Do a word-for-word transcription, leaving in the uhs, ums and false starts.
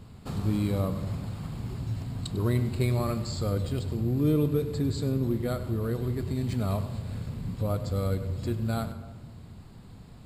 The uh, the rain came on us uh, just a little bit too soon. We got we were able to get the engine out, but uh, did not